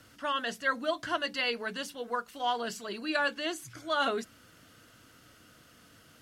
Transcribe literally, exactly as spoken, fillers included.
Promise, there will come a day where this will work flawlessly. We are this close.